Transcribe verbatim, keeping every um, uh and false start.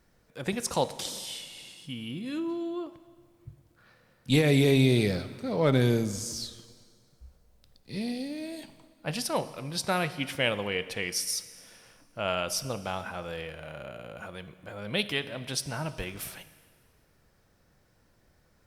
I think it's called Q. Yeah, yeah, yeah, yeah. That one is. Eh. I just don't. I'm just not a huge fan of the way it tastes. Uh, something about how they uh, how they how they make it. I'm just not a big fan.